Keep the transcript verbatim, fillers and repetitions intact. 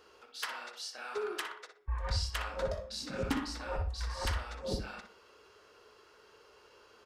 Stop, stop, stop, stop, stop, stop, stop.